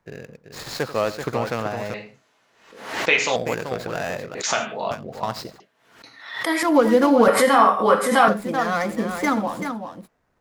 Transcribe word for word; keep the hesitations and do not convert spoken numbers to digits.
呃适合初中生来背诵或者说是来揣摩模仿写。但是我觉得我知道我知道济南，而且向往向往